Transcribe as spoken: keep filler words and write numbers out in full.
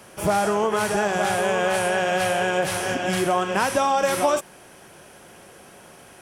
فر اومده ایران نداره